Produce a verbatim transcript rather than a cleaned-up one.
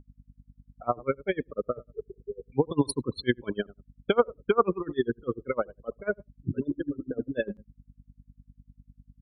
А в решении продажи. Вот оно, сука, все и понятно. Все, все разрулили, все, закрывайте подкаст. Занятие мы для